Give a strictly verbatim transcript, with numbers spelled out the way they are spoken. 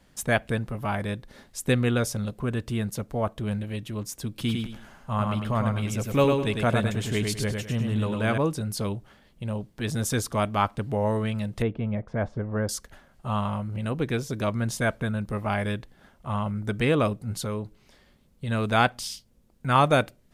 stepped in, provided stimulus and liquidity and support to individuals to keep um, economies afloat. They cut interest rates to extremely low levels, and so, you know, businesses got back to borrowing and taking excessive risk, um, you know, because the government stepped in and provided um, the bailout. And so, you know, that's now that